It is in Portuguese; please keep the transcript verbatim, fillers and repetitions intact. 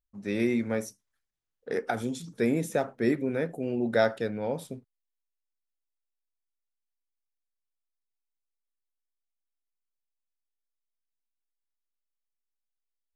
Dei, mas é, a gente tem esse apego, né, com um lugar que é nosso.